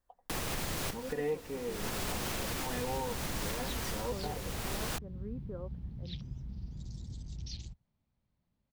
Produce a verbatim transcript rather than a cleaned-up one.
¿No cree que el nuevo llega demasiado tarde?